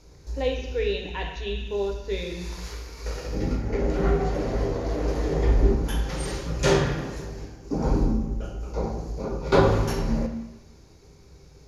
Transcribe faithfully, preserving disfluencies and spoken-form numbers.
Play screen at G four soon.